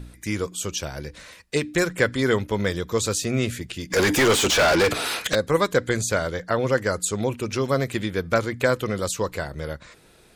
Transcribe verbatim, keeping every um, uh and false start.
ritiro sociale. E per capire un po' meglio cosa significhi ritiro sociale, eh, provate a pensare a un ragazzo molto giovane che vive barricato nella sua camera.